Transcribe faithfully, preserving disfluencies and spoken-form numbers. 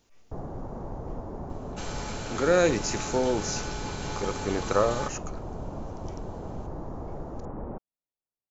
гравити фолз короткометражка